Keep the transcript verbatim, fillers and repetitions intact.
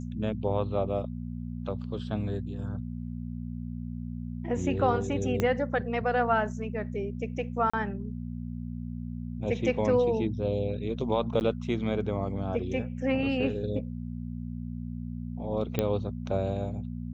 ने बहुत ज्यादा टफ क्वेश्चन दे दिया है। ऐसी कौन सी चीज ये है जो फटने पर आवाज नहीं करती? टिक टिक वन, टिक ऐसी टिक कौन टू, सी चीज है? ये तो बहुत गलत चीज मेरे दिमाग में आ टिक रही है। Tick three. वैसे और क्या हो सकता है?